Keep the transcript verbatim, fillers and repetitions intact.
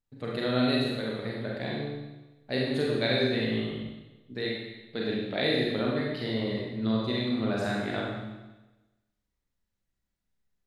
¿Por qué no lo han hecho? Pero, por ejemplo, acá en- hay muchos lugares de, de, pues, del país, de Colombia, que no tienen como la saneado.